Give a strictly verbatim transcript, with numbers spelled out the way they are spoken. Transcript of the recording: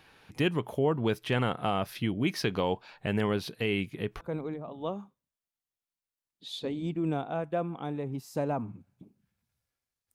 Did record with Jenna a few weeks ago, and there was a, a oleh Allah Sayyiduna Adam alaihi salam.